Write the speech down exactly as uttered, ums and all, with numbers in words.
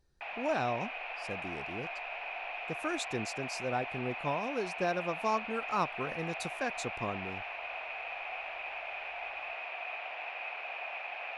Well, said the idiot, the first instance that I can recall is that of a Wagner opera and its effects upon me.